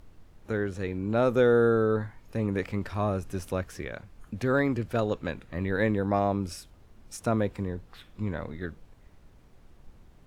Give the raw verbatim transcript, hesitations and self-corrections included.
there's another thing that can cause dyslexia. During development, and you're in your mom's stomach and you're, you know, you're